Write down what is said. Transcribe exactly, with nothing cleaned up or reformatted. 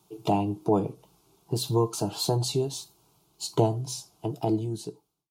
a dying poet. His works are sensuous, dense, and elusive.